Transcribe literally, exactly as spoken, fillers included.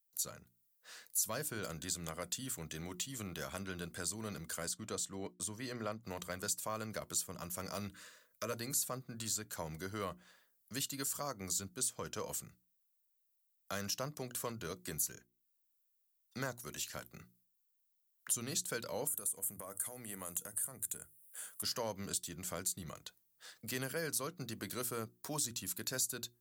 sein. Zweifel an diesem Narrativ und den Motiven der handelnden Personen im Kreis Gütersloh sowie im Land Nordrhein-Westfalen gab es von Anfang an, allerdings fanden diese kaum Gehör. Wichtige Fragen sind bis heute offen. Ein Standpunkt von Dirk Ginzel. Merkwürdigkeiten. Zunächst fällt auf, dass offenbar kaum jemand erkrankte. Gestorben ist jedenfalls niemand. Generell sollten die Begriffe positiv getestet,